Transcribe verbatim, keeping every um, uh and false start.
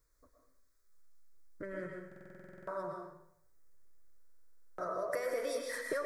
Ừ. Ờ. Ờ, ok thế thì nếu